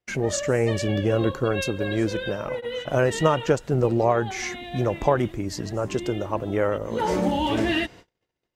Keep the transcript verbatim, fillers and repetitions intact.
strains and the undercurrents of the music now. And it's not just in the large, you know, party pieces, not just in the habanero.